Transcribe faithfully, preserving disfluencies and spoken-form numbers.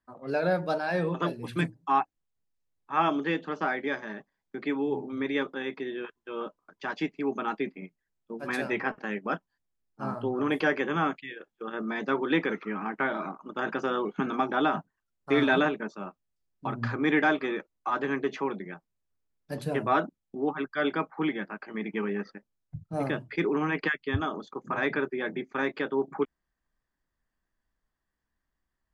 हाँ, लग रहा है बनाए हो मतलब पहले। उसमें आ, हाँ मुझे थोड़ा सा आइडिया है, क्योंकि वो हम्म, मेरी अब एक जो, जो चाची थी वो बनाती थी, तो मैंने अच्छा। देखा था एक बार। हाँ हाँ तो हाँ उन्होंने क्या किया था ना कि जो है मैदा को लेकर के आटा, मतलब हल्का सा उसमें नमक डाला, तेल हाँ। डाला हल्का सा, और हम्म, खमीर डाल के आधे घंटे छोड़ दिया। अच्छा। उसके बाद वो हल्का हल्का फूल गया था खमीर की वजह से। ठीक है, हाँ फिर उन्होंने क्या किया ना, उसको फ्राई कर दिया, डीप फ्राई किया, तो वो फूल